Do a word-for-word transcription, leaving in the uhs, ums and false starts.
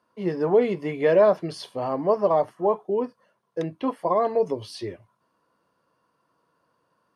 D wa aydeg ara temsefhameḍ ɣef wakud n tuffɣa n uḍebsi.